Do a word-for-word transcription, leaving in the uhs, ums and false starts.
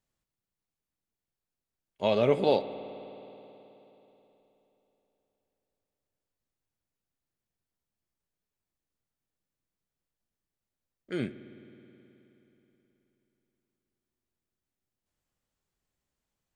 あ、なるほど。うん。